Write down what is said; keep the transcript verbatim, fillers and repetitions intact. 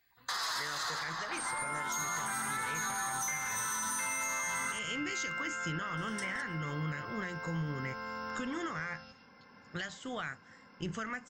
le nostre cantarizze quando ci mettiamo a maglietta a cantare. E invece questi no, non ne hanno una, una in comune, perché ognuno ha la sua informazione